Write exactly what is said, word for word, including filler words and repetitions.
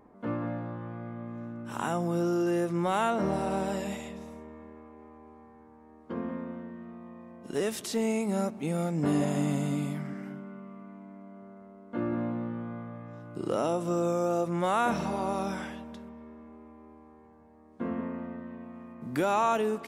I will live my life lifting up your name, lover of my heart, God who